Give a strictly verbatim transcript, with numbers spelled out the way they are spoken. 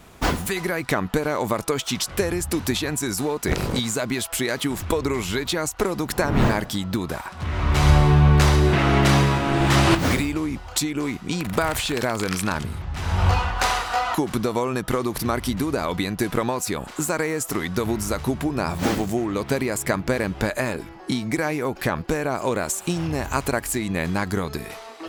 Wygraj kampera o wartości czterysta tysięcy złotych i zabierz przyjaciół w podróż życia z produktami marki Duda. Grilluj, chilluj i baw się razem z nami. Kup dowolny produkt marki Duda objęty promocją. Zarejestruj dowód zakupu na w w w kropka loteria z kamperem kropka p l i graj o kampera oraz inne atrakcyjne nagrody.